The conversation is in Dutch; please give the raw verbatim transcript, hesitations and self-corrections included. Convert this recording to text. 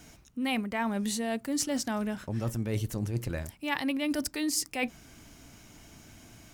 Nee, maar daarom hebben ze kunstles nodig. Om dat een beetje te ontwikkelen. Ja, en ik denk dat kunst... Kijk,